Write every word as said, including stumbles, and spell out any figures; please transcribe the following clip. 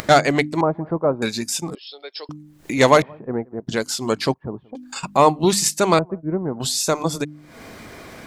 Ya emekli maaşını çok az vereceksin. Üstüne de çok yavaş emekli yapacaksın. Böyle çok çalışacaksın. Ama bu sistem artık yürümüyor. Bu sistem nasıl